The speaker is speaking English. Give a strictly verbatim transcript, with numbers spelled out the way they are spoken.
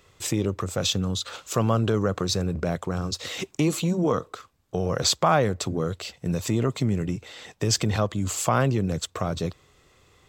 theater professionals from underrepresented backgrounds. If you work or aspire to work in the theater community, this can help you find your next project